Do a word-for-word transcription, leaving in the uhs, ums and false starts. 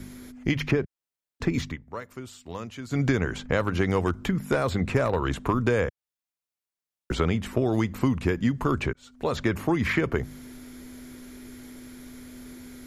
Each kit tasty breakfasts, lunches, and dinners, averaging over two thousand calories per day. On each four-week food kit you purchase, plus get free shipping.